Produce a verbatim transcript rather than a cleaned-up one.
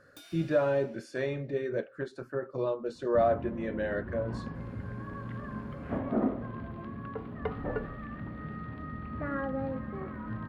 He died the same day that Christopher Columbus arrived in the Americas.